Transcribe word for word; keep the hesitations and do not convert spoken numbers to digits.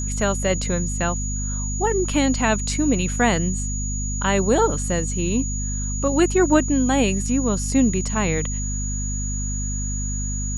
Foxtail said to himself, "One can't have too many friends." "I will," says he, "but with your wooden legs you will soon be tired."